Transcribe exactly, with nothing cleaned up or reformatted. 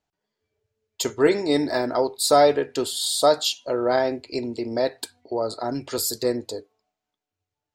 To bring in an outsider to such a rank in the Met was unprecedented.